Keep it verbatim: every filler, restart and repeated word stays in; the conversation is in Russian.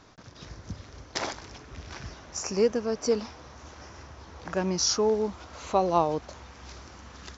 следователь gameshow fallout